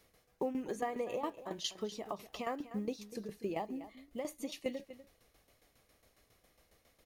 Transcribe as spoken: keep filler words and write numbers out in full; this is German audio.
Um seine Erbansprüche auf Kärnten nicht zu gefährden, lässt sich Philipp